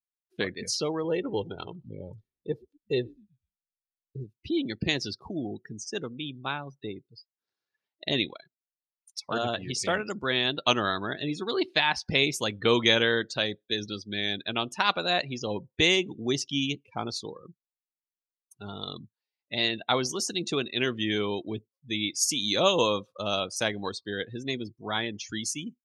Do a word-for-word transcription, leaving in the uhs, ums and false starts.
Like, it's so relatable now. Yeah. If if if peeing your pants is cool, consider me Miles Davis. Anyway, it's hard uh, to he started pants. a brand, Under Armour, and he's a really fast-paced, like go-getter type businessman. And on top of that, he's a big whiskey connoisseur. Um, and I was listening to an interview with the C E O of uh, Sagamore Spirit. His name is Brian Treacy.